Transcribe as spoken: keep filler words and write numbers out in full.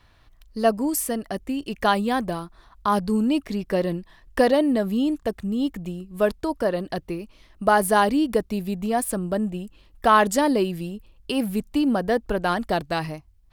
ਲਘੂ ਸਨਅਤੀ ਇਕਾਈਆਂ ਦਾ ਆਧੁਨਿਕੀਕਰਨ ਕਰਨ ਨਵੀਨ ਤਕਨੀਕ ਦੀ ਵਰਤੋਂ ਕਰਨ ਅਤੇ ਬਾਜ਼ਾਰੀ ਗਤੀਵਿਧੀਆਂ ਸੰਬੰਧੀ ਕਾਰਜਾਂ ਲਈ ਵੀ ਇਹ ਵਿੱਤੀ ਮਦਦ ਪ੍ਰਦਾਨ ਕਰਦਾ ਹੈ।